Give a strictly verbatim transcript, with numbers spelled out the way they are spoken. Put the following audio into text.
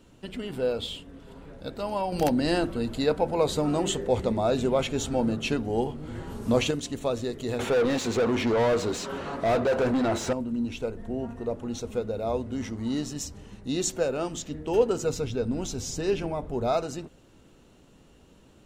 O inverso. Então há um momento em que a população não suporta mais, eu acho que esse momento chegou. Nós temos que fazer aqui referências elogiosas à determinação do Ministério Público, da Polícia Federal, dos juízes, e esperamos que todas essas denúncias sejam apuradas.